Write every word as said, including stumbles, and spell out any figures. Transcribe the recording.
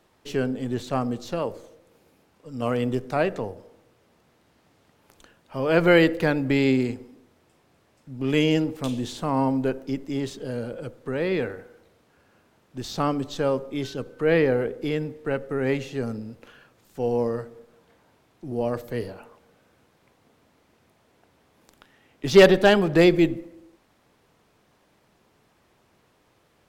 in the psalm itself, nor in the title. However, it can be gleaned from the psalm that it is a, a prayer. The psalm itself is a prayer in preparation for warfare. You see, at the time of David,